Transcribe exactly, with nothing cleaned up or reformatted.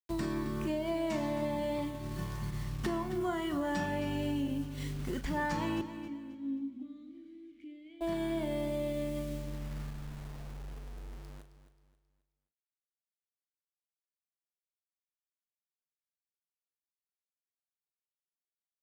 kề đông quay quay cứ thay